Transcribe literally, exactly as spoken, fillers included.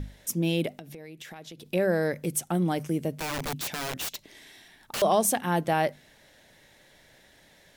made a very tragic error, it's unlikely that they will be charged. I'll also add that